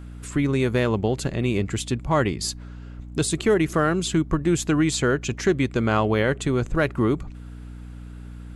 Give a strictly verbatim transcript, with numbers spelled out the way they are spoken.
freely available to any interested parties. The security firms who produce the research attribute the malware to a threat group